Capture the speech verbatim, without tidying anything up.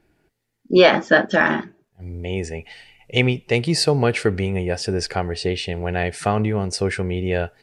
Yes, that's right. Amazing. Amy, thank you so much for being a yes to this conversation. When I found you on social media,